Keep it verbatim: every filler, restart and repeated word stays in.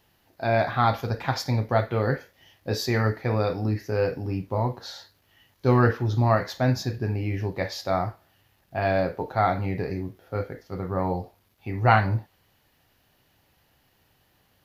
uh, had for the casting of Brad Dourif as serial killer Luther Lee Boggs. Dourif was more expensive than the usual guest star, uh, but Carter knew that he would be perfect for the role. He rang